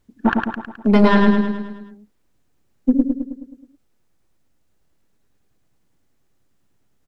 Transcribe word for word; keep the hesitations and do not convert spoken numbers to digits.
dengan